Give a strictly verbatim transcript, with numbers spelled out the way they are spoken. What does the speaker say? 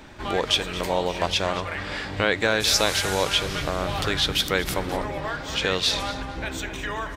watching them all on my channel. Right guys, thanks for watching and please subscribe for more. Cheers.